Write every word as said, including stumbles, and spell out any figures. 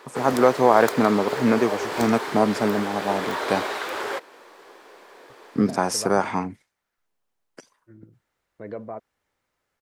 لحد دلوقتي هو عارفني لما بروح النادي وبشوفه هناك بنقعد نسلم على بعض وبتاع. بتاع مجبع السباحة. مم. مجبع